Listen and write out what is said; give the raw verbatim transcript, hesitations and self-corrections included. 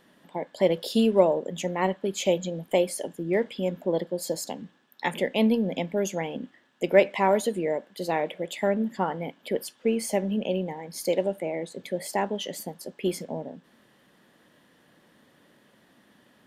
Bonaparte played a key role in dramatically changing the face of the European political system. After ending the emperor's reign, the great powers of Europe desired to return the continent to its pre seventeen eighty-nine state of affairs and to establish a sense of peace and order.